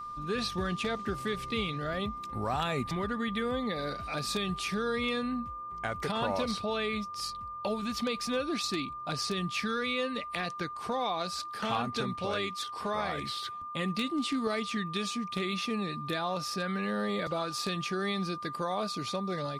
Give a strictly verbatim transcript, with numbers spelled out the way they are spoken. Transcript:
This, we're in chapter fifteen, right? Right. What are we doing? A, a centurion at the contemplates... cross. Oh, this makes another C. A centurion at the cross contemplates, contemplates Christ. Christ. And didn't you write your dissertation at Dallas Seminary about centurions at the cross or something like